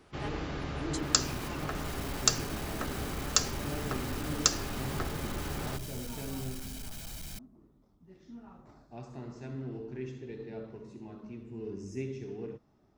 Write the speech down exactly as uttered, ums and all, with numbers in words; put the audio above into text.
Asta înseamnă o creștere de aproximativ zece ori.